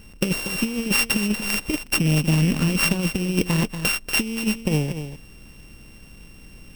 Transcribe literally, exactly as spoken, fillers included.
If you speak near them, I shall be at T four.